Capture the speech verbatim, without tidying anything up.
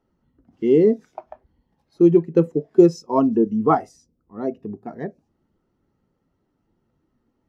Okay. So, jom kita fokus on the device. Alright, kita buka kan.